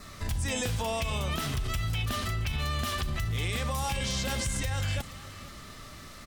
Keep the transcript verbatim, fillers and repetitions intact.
телефон и больше всех